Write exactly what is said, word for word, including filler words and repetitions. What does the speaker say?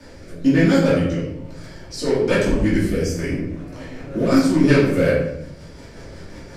in another region. So that would be the first thing. Once we have that,